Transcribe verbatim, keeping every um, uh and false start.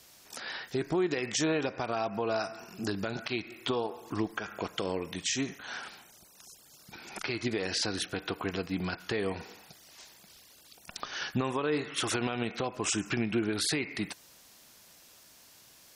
e poi leggere la parabola del banchetto, Luca quattordici, che è diversa rispetto a quella di Matteo. Non vorrei soffermarmi troppo sui primi due versetti.